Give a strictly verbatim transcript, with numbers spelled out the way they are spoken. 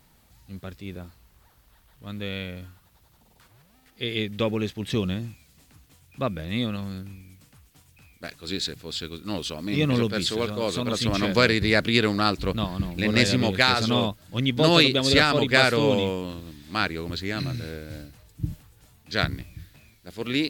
in partita. Quando è... E dopo l'espulsione? Va bene, io non... Beh, così se fosse così, non lo so, a me io non l'ho perso visto, qualcosa, sono però insomma non vorrei riaprire un altro, no, no, l'ennesimo aprire, caso. Ogni volta noi siamo, caro Mario, come si chiama? Gianni, da Forlì,